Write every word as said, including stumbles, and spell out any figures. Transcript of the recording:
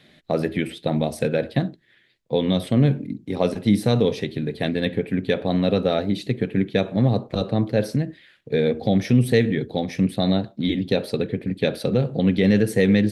Hazreti Yusuf'tan bahsederken. Ondan sonra Hazreti İsa da o şekilde kendine kötülük yapanlara dahi işte kötülük yapmama, hatta tam tersine e, komşunu sev diyor. Komşunu sana iyilik yapsa da kötülük yapsa da onu gene de sevmelisin